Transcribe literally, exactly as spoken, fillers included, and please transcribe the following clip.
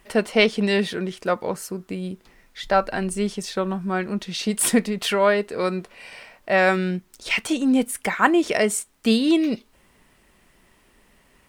technisch und ich glaube auch so die Stadt an sich ist schon nochmal ein Unterschied zu Detroit und ähm, ich hatte ihn jetzt gar nicht als den